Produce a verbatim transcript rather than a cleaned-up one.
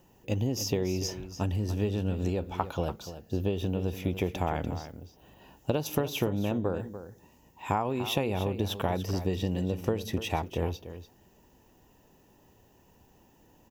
In his series on his vision of the apocalypse, his vision of the future times, let us first remember how Yeshayahu described his vision in the first two chapters.